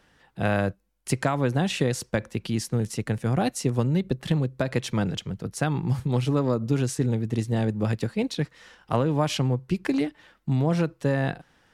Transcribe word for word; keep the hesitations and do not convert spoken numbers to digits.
Цікавий, знаєш, ще аспект, який існує в цій конфігурації, вони підтримують package management. Це, можливо, дуже сильно відрізняє від багатьох інших, але в вашому пікелі можете